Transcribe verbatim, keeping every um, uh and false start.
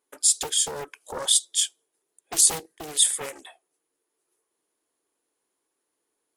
Stick short costs, he said to his friend.